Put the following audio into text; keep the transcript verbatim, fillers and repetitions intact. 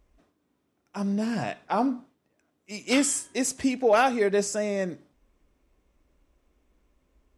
I'm not. I'm. It's it's people out here that's saying